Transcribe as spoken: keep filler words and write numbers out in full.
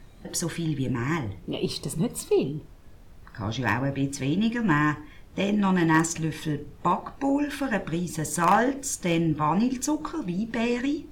So viel wie Mehl. Ja, ist das nicht zu viel? Kannst du ja auch ein bisschen weniger nehmen. Dann noch einen Esslöffel Backpulver, eine Prise Salz, dann Vanillezucker, Weinbeere,